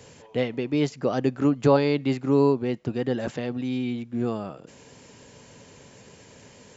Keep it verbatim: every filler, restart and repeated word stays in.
that maybe got other group join this group then together like family you know